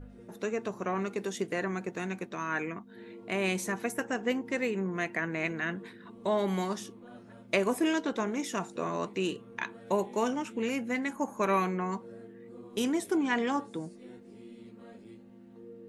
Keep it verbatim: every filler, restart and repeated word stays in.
αυτό για το χρόνο και το σιδέρωμα και το ένα και το άλλο. Ε, σαφέστατα δεν κρίνουμε κανέναν, όμως εγώ θέλω να το τονίσω αυτό, ότι ο κόσμος που λέει δεν έχω χρόνο είναι στο μυαλό του.